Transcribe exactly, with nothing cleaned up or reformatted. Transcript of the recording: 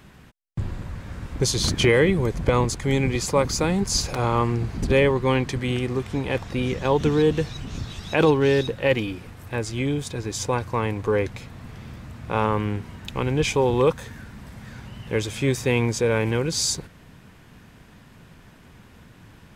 This is Jerry with Balanced Community Select Science. Um, today we're going to be looking at the Edelrid, Edelrid Eddy as used as a slackline brake. Um, on initial look, there's a few things that I notice.